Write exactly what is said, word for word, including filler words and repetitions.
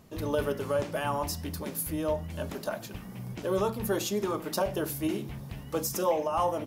and delivered the right balance between feel and protection. They were looking for a shoe that would protect their feet, but still allow them